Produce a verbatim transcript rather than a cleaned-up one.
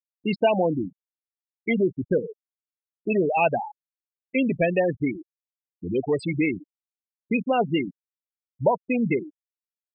Easter Monday, Eid al-Fitr, Eid al-Adha, Independence Day, Democracy Day, Christmas Day, Boxing Day,